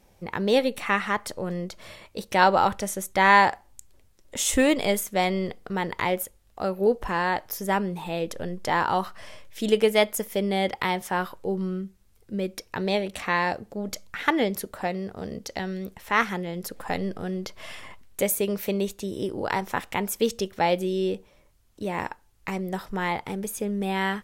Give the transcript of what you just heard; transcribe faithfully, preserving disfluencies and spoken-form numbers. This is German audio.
in Amerika hat. Und ich glaube auch, dass es da schön ist, wenn man als Europa zusammenhält und da auch viele Gesetze findet, einfach um mit Amerika gut handeln zu können und ähm, verhandeln zu können. Und deswegen finde ich die E U einfach ganz wichtig, weil sie ja einem nochmal ein bisschen mehr